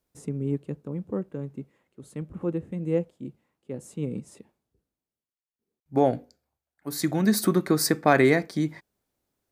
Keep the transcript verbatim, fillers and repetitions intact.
esse meio que é tão importante, que eu sempre vou defender aqui, que é a ciência. Bom, o segundo estudo que eu separei aqui